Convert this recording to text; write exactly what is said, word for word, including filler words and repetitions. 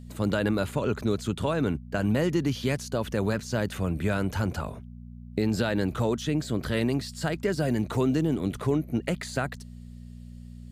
von deinem Erfolg nur zu träumen, dann melde dich jetzt auf der Website von Björn Tantau. In seinen Coachings und Trainings zeigt er seinen Kundinnen und Kunden exakt,